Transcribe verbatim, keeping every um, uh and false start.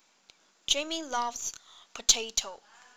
Jamie loves potato.